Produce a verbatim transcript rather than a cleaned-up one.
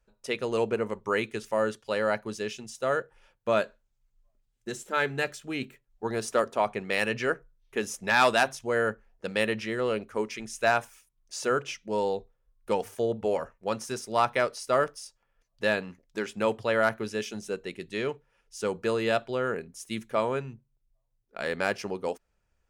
take a little bit of a break as far as player acquisition start. But this time next week, we're going to start talking manager, because now that's where the managerial and coaching staff search will go full bore. Once this lockout starts, then there's no player acquisitions that they could do. So Billy Epler and Steve Cohen, I imagine, will go